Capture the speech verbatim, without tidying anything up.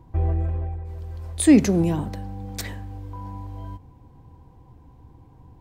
最重要的